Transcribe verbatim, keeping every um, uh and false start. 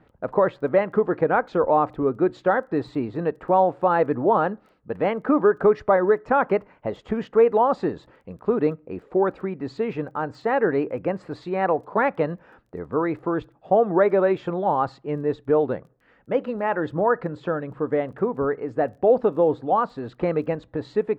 Of course, the Vancouver Canucks are off to a good start this season at twelve five and one, but Vancouver, coached by Rick Tocchet, has two straight losses, including a four three decision on Saturday against the Seattle Kraken, their very first home regulation loss in this building. Making matters more concerning for Vancouver is that both of those losses came against Pacific